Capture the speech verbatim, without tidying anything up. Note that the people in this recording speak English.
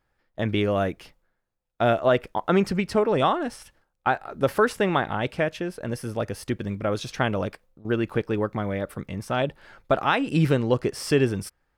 and be like, uh, like, I mean, to be totally honest, I, the first thing my eye catches, and this is like a stupid thing, but I was just trying to like really quickly work my way up from inside, but I even look at citizens.